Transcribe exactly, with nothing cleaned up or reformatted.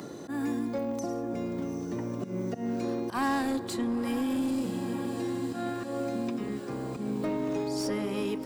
I to need say